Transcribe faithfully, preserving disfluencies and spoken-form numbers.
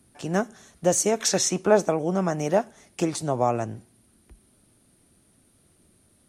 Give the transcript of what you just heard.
màquina de ser accessibles d'alguna manera que ells no volen.